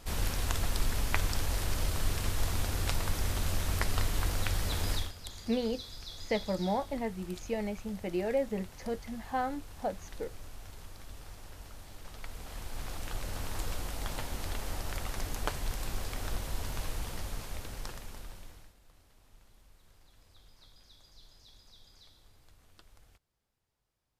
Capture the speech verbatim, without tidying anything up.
Smith se formó en las divisiones inferiores del Tottenham Hotspur.